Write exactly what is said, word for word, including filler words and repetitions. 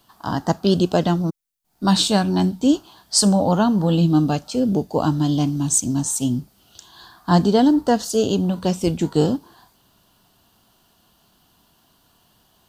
Uh, tapi di padang mahsyar nanti semua orang boleh membaca buku amalan masing-masing. Uh, di dalam tafsir Ibn Kathir juga